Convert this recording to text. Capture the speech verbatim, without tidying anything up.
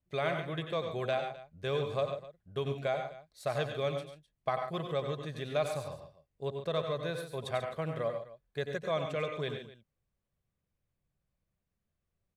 ପ୍ଲାଣ୍ଟଗୁଡ଼ିକ ଗୋଡା, ଦେଓଘର, ଡୁମକା, ସାହେବଗଞ୍ଜ, ପାକୁର ପ୍ରଭୃତି ଜିଲ୍ଲା ସହ ଉତ୍ତରପ୍ରଦେଶ ଓ ଝାଡ଼ଖଣ୍ଡର କେତେକ ଅଞ୍ଚଳକୁ ଏଲ୍.